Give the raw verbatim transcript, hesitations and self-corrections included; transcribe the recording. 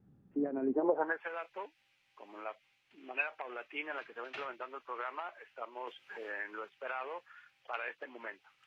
Si analizamos en ese dato, como en la manera paulatina en la que se va implementando el programa, estamos en lo esperado para este momento.